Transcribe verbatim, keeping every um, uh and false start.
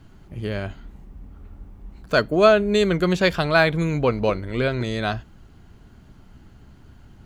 เฮียแต่กูว่านี่มันก็ไม่ใช่ครั้งแรกที่มึงบ่นๆถึงเรื่องนี้นะ